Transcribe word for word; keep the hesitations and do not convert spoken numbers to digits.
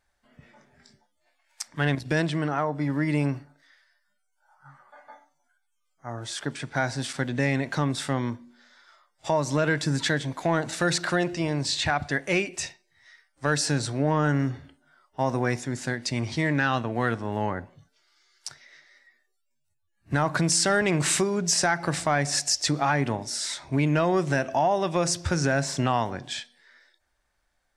My name is Benjamin. I will be reading our scripture passage for today, and it comes from Paul's letter to the church in Corinth, First Corinthians chapter eight, verses one all the way through thirteen. Hear now the word of the Lord. Now concerning food sacrificed to idols, we know that all of us possess knowledge.